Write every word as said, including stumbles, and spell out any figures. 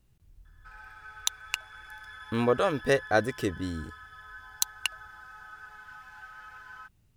Mbɔdɔmpɛ adze kabii.